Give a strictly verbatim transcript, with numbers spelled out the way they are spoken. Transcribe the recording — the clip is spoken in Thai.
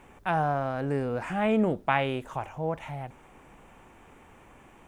เอ่อหรือให้หนูไปขอโทษแทน